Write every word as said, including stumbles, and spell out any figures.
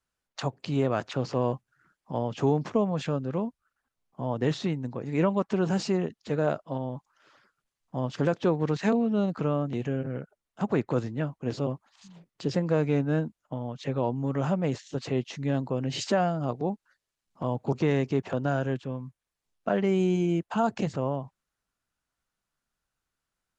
적기에 맞춰서 어, 좋은 프로모션으로 어, 낼 수 있는 거 이런 것들을 사실 제가 어, 어, 전략적으로 세우는 그런 일을 하고 있거든요. 그래서 제 생각에는 어, 제가 업무를 함에 있어서 제일 중요한 거는 시장하고 어, 고객의 변화를 좀 빨리 파악해서